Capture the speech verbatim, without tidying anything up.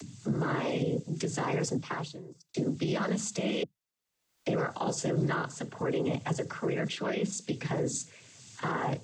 my desires and passions to be on a stage. They were also not supporting it as a career choice because uh,